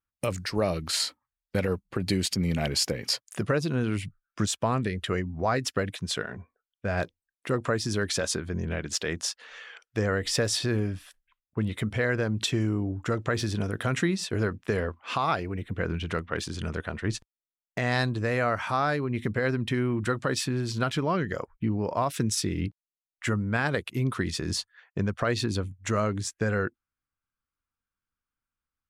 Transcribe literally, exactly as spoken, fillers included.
of drugs that are produced in the United States. The president is responding to a widespread concern that drug prices are excessive in the United States. They are excessive when you compare them to drug prices in other countries, or they're they're high when you compare them to drug prices in other countries. And they are high when you compare them to drug prices not too long ago. You will often see dramatic increases in the prices of drugs that are